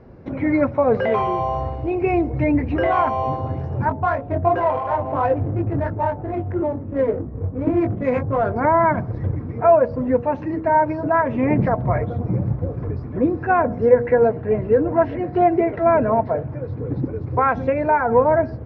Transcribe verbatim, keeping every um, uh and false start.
Eu queria fazer. Ninguém entende de lá. Rapaz, você pode voltar o país, se tiver quase três quilômetros pra ir, pra você retornar. Oh, isso podia facilitar a vida da gente, rapaz. Brincadeira que ela aprendeu. Eu não gosto de entender aquilo lá não, rapaz. Passei lá agora.